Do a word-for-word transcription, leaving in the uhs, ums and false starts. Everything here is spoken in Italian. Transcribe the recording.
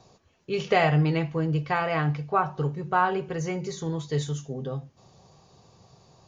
Il termine può indicare anche quattro o più pali presenti su uno stesso scudo.